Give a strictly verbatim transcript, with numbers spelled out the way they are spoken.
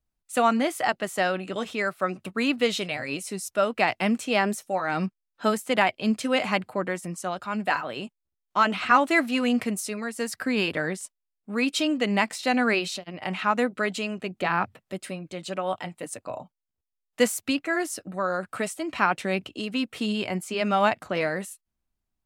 So on this episode, you'll hear from three visionaries who spoke at M T M's forum, hosted at Intuit headquarters in Silicon Valley, on how they're viewing consumers as creators, reaching the next generation, and how they're bridging the gap between digital and physical. The speakers were Kristen Patrick, E V P and C M O at Claire's,